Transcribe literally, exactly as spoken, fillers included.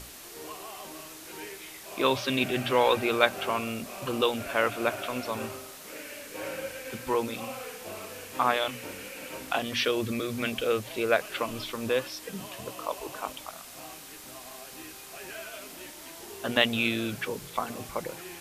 You also need to draw the electron, the lone pair of electrons on the bromine ion, and show the movement of the electrons from this into the cobble cation. And then you draw the final product.